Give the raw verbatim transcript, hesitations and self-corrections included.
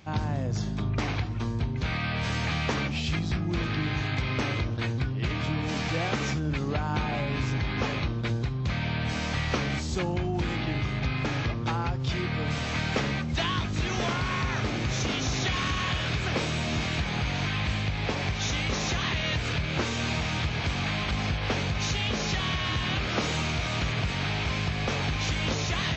eyes. She's weeping, angels dance in her eyes. So wicked, I keep her down to her. She shines, she shines, she shines, she shines.